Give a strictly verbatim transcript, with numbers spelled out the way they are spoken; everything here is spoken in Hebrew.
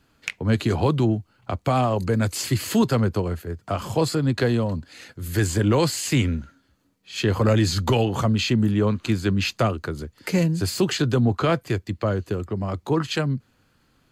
אומר כי הודו, הפער בין הצפיפות המטורפת, החוסר ניקיון, וזה לא סין, שיכולה לסגור חמישים מיליון, כי זה משטר כזה. כן. זה סוג של דמוקרטיה טיפה יותר, כלומר, הכל שם